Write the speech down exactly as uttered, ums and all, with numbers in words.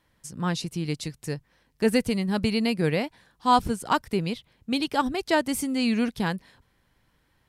manşetiyle çıktı. Gazetenin haberine göre Hafız Akdemir, Melik Ahmet Caddesi'nde yürürken